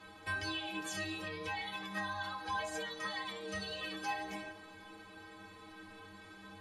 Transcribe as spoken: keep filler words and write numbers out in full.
年轻人啊，我想问一问。